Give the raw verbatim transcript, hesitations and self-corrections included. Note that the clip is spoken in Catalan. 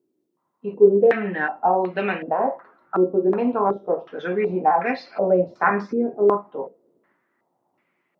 I condemna el demandat al pagament de les costes originades a la instància elector.